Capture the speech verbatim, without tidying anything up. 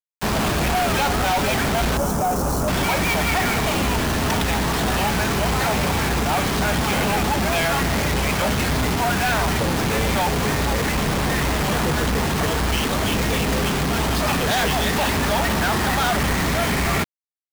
Now come out.